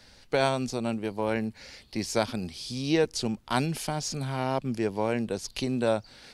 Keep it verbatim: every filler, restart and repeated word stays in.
sperren, sondern wir wollen die Sachen hier zum Anfassen haben. Wir wollen, dass Kinder